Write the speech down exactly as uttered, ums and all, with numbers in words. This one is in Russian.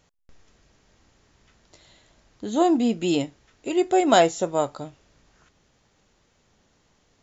зомби би или поймай собака